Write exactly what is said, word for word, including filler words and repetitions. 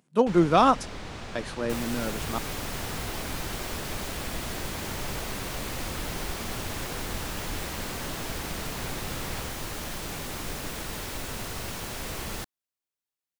Don't do that! Exclaimed the nervous man.